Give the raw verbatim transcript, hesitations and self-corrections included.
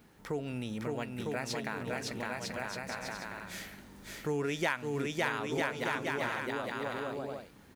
พรุ่งนี้มันวันนี้ราชการราชการราชการรู้หรือยังรู้หรือยังรู้หรือยัง